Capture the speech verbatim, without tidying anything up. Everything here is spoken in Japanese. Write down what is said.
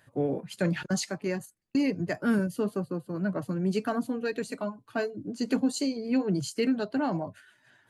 こう、人に話しかけやすくて、みたいな、うん、そうそうそうそう、なんかその身近な存在としてかん感じてほしいようにしてるんだったら、まあ、